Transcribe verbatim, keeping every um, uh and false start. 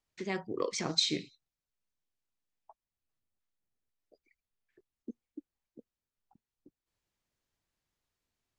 是在鼓楼校区。